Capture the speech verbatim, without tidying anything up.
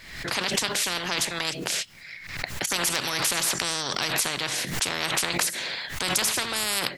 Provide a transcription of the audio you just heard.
kind of touched on how to make things a bit more accessible outside of geriatrics, but just from a